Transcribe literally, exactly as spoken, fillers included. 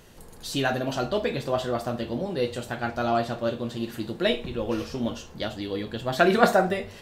Si la tenemos al tope, que esto va a ser bastante común. De hecho, esta carta la vais a poder conseguir free to play. Y luego en los summons, ya os digo yo que os va a salir bastante.